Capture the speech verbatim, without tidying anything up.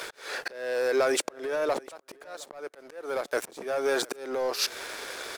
Eh, la disponibilidad de las prácticas va a depender de las necesidades de los